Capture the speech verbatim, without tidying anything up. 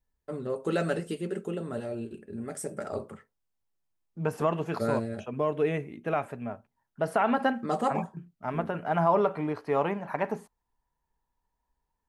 فاهم؟ اللي هو كل ما الريسك كبر كل ما المكسب بقى اكبر. بس برضه في خساره عشان برضه ايه تلعب في دماغك. بس عامه فما عامه طبعا. عامه انا هقول لك الاختيارين الحاجات